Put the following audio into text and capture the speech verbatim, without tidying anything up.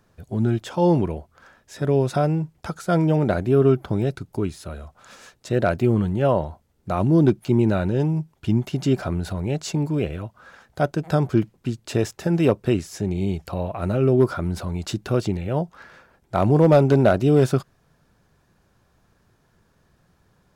오늘 처음으로 새로 산 탁상용 라디오를 통해 듣고 있어요. 제 라디오는요, 나무 느낌이 나는 빈티지 감성의 친구예요. 따뜻한 불빛의 스탠드 옆에 있으니 더 아날로그 감성이 짙어지네요. 나무로 만든 라디오에서